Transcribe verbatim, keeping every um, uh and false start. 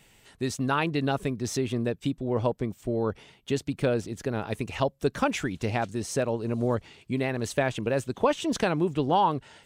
this nine to nothing decision that people were hoping for, just because it's going to, I think, help the country to have this settled in a more unanimous fashion. But as the questions kind of moved along,